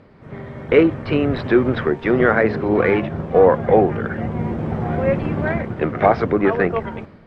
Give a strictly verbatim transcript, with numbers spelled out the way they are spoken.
eighteen students were junior high school age or older. Where do you work? Impossible, you think?